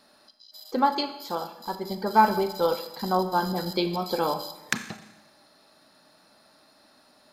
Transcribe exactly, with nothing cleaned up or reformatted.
Dyma diwtor a fydd yn gyfarwyddwr canolfan mewn dim o dro.